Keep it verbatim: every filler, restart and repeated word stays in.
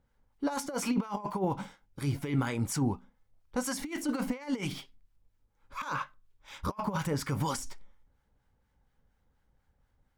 »Lass das lieber, Rocco«, rief Wilma ihm zu. »Das ist viel zu gefährlich.« Ha! Rocco hatte es gewusst.